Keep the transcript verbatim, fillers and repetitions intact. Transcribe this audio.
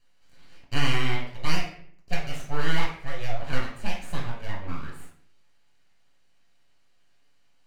And I did this wallet for you. I'll take some of your loss.